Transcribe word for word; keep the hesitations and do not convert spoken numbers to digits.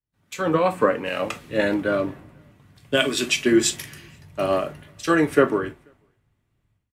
turned off right now, and um, that was introduced uh, starting February.